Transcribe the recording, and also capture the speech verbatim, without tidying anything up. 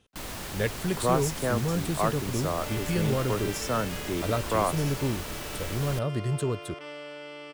Netflix లో సినిమాలు చూసేటప్పుడు విపిఎన్ వాడొద్దు. అలా చేసినందుకు జరిమానా విధించవచ్చు.